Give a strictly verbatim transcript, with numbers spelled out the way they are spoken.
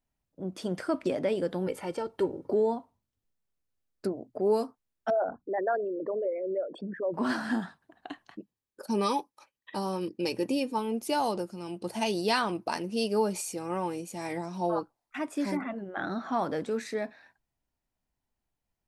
嗯，挺特别的一个东北菜，叫肚锅。肚锅。呃，难道你们东北人没有听说过？可能，嗯，每个地方叫的可能不太一样吧，你可以给我形容一下，然后我它其实看。还蛮好的，就是